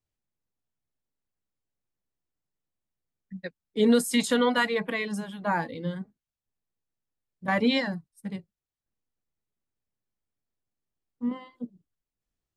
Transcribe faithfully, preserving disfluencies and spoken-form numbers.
E no sítio não daria para eles ajudarem, né? Daria? Seria. Hum.